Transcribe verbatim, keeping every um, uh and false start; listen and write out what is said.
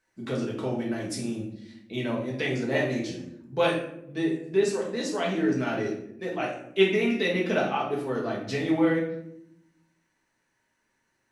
because of the COVID nineteen, you know, and things of that nature. But the this ri this right here is not it. They like, if anything, they coulda opted for, like, January.